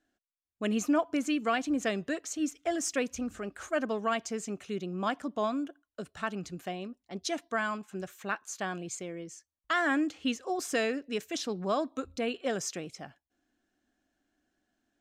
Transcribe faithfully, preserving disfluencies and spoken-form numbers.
When he's not busy writing his own books, he's illustrating for incredible writers including Michael Bond of Paddington fame and Jeff Brown from the Flat Stanley series. And he's also the official World Book Day illustrator.